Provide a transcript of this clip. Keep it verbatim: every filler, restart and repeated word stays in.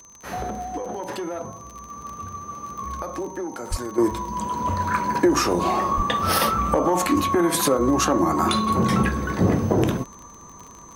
Бабкина отлупил как следует и ушел. А Бабкин теперь официально у шамана.